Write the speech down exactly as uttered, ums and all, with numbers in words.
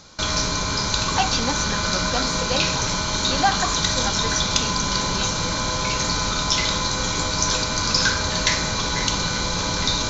Akken ad tnaqleḍ tameslayt, ilaq ad tessneḍ tasefkayt-nni.